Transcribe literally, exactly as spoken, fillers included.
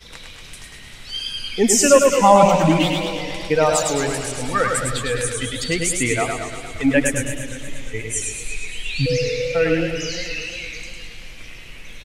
Instead of how traditional data storage system works, which is it takes data, indexes it,